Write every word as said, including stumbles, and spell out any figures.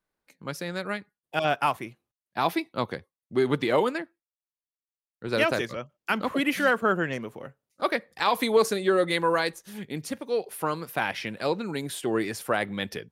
Am I saying that right? Uh, Alfie. Alfie? Okay. With, with the O in there? Or is that yeah, a typo? I'll say so. I'm okay. pretty sure I've heard her name before. Okay. Alfie Wilson at Eurogamer writes, in typical From fashion, Elden Ring's story is fragmented.